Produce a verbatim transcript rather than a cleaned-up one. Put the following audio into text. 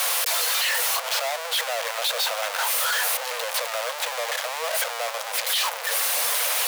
Comenzábamos la arenosa sabana, viendo eternamente la bravura en la magnificencia.